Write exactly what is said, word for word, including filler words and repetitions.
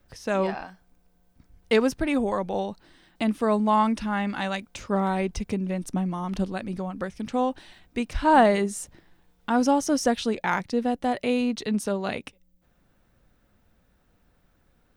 So yeah. It was pretty horrible. And for a long time, I like tried to convince my mom to let me go on birth control because I was also sexually active at that age. And so like,